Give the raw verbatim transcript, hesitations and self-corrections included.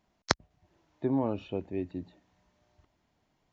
ты можешь ответить